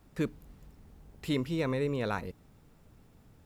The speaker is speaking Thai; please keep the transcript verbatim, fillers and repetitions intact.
คือทีมพี่ยังไม่ได้มีอะไร